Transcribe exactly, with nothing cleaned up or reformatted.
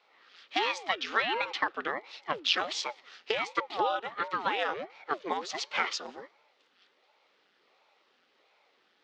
He is the dream interpreter of Joseph. He is the blood of the lamb of Moses' Passover.